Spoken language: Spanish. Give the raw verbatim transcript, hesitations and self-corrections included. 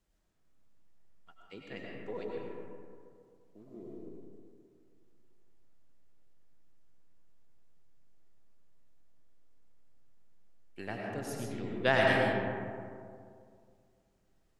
Aceita el pollo. Uh. Plato sin lugar.